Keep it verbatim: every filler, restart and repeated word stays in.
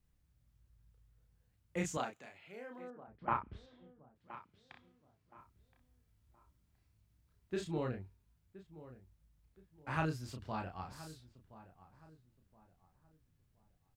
It's like the hammer like drops. drops. This morning, this morning, how does this apply to us? How does this apply to us?